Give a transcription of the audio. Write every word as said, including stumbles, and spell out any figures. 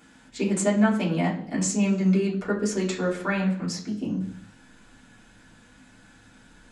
She had said nothing yet, and seemed indeed purposely to refrain from speaking.